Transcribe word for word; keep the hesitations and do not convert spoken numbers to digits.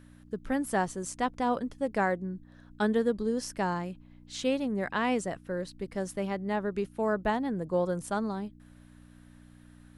The princesses stepped out into the garden, under the blue sky, shading their eyes at first because they had never before been in the golden sunlight.